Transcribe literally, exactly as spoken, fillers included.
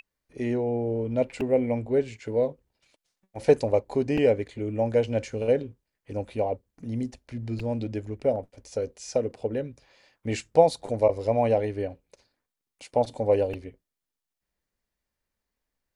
et au natural language, tu vois. En fait, on va coder avec le langage naturel et donc il y aura limite plus besoin de développeurs. En fait, ça va être ça le problème. Mais je pense qu'on va vraiment y arriver, hein. Je pense qu'on va y arriver.